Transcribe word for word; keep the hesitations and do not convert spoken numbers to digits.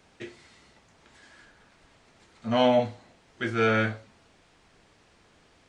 an arm with a